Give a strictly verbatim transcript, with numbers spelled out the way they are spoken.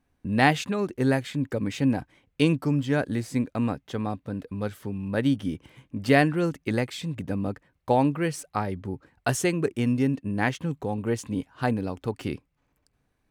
National election ꯀꯝꯃꯤꯁꯟꯅ ꯏꯪ ꯀꯨꯝꯖꯥ ꯂꯤꯁꯤꯡ ꯑꯃ ꯆꯃꯥꯄꯟ ꯃꯔꯐꯨ ꯃꯔꯤꯒꯤ ꯖꯦꯅꯔꯦꯜ ꯏꯂꯦꯛꯁꯟꯒꯤꯗꯃꯛ ꯀꯪꯒ꯭ꯔꯦꯁ ꯑꯥꯏ ꯕꯨ ꯑꯁꯦꯡꯕ ꯏꯟꯗꯤꯌꯟ ꯅꯦꯁꯅꯦꯜ ꯀꯣꯡꯒ꯭ꯔꯦꯁꯅꯤ ꯍꯥꯏꯅ ꯂꯥꯎꯊꯣꯛꯈꯤ꯫